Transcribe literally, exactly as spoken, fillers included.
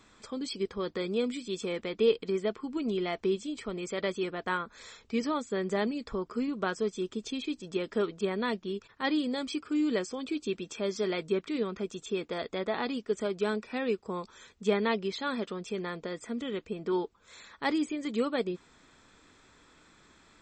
청도시기 토的년주지 제배대 리자푸부니라 베이징 촌의 세다지에바당 뒤송선 잠리 토 크유 바소지기 치슈지제급 제나기 아리 남시 크유라 송주지비 체즈라 제주용타지체的다다 아리 그서 장 캐리콘 제나기 상해中前南的参政的频度아리 신즈 조바디